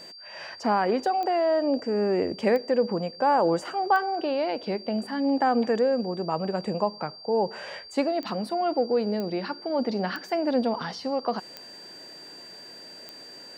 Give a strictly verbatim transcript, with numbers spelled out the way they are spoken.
자, 일정된 그 계획들을 보니까 올 상반기에 계획된 상담들은 모두 마무리가 된 것 같고, 지금 이 방송을 보고 있는 우리 학부모들이나 학생들은 좀 아쉬울 것 같아요.